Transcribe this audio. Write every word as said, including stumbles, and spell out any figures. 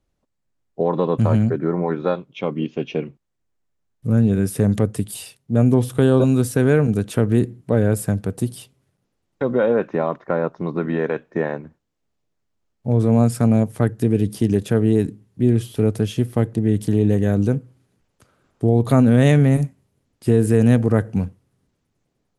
Orada da Hı takip hı. ediyorum. O yüzden Xabi'yi seçerim. Bence de sempatik. Ben Dostoyevski'yi da severim de Chubby bayağı sempatik. Xabi evet ya, artık hayatımızda bir yer etti yani. O zaman sana farklı bir ikiyle Chubby'yi bir üst tura taşıyıp farklı bir ikiliyle geldim. Volkan Öğe mi? C Z N Burak mı?